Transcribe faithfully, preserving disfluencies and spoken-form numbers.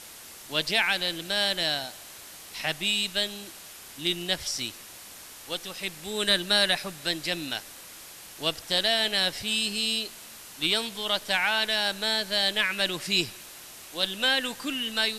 وجعل المال حبيبا للنفس وتحبون المال حبا جما، وابتلانا فيه لينظر تعالى ماذا نعمل فيه. والمال كل ما